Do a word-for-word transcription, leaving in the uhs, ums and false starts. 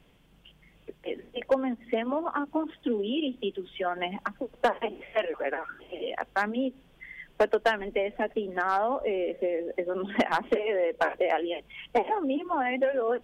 que comencemos a construir instituciones, a fortalecer, ¿verdad? Eh, para mí fue totalmente desatinado, eh, eso no se hace de parte de alguien. Es lo mismo, ¿eh?